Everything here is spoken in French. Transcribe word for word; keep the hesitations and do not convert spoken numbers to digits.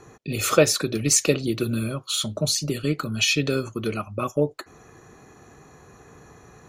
Les fresques de l'escalier d'honneur sont considérées comme un chef-d'œuvre de l'art baroque.